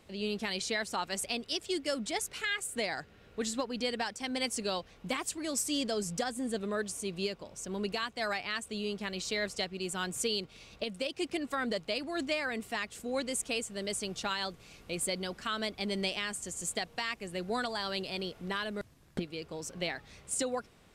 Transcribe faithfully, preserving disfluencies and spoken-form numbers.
the Union County Sheriff's Office. And if you go just past there, which is what we did about ten minutes ago, that's where you'll see those dozens of emergency vehicles. And when we got there, I asked the Union County Sheriff's deputies on scene if they could confirm that they were there, in fact, for this case of the missing child. They said no comment, and then they asked us to step back as they weren't allowing any non-emergency vehicles there. Still working.